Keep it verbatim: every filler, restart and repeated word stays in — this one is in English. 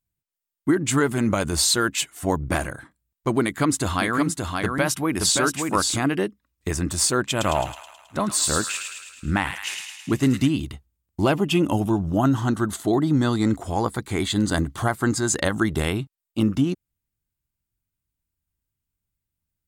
We're driven by the search for better. But when it comes to hiring, comes to hiring the best way to search way for to a candidate isn't to search at all. Don't search, match with Indeed. Leveraging over one hundred forty million qualifications and preferences every day, Indeed